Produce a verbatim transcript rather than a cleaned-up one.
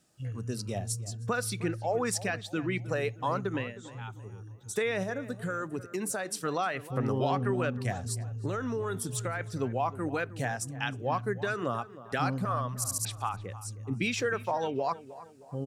with his guests. Plus, you can always catch the replay on demand afterward. Stay ahead of the curve with Insights for Life from the Walker Webcast. Learn more and subscribe to the Walker Webcast at walker dunlop dot com slash pockets. And be sure to follow Walker.